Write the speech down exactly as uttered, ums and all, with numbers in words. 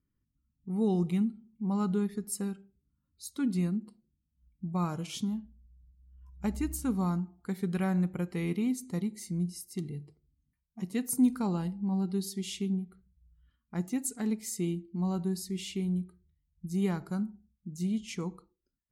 Волгин, молодой офицер, студент, барышня, отец Иван, кафедральный протоиерей, старик семидесяти лет, отец Николай, молодой священник, отец Алексей, молодой священник, диакон, дьячок,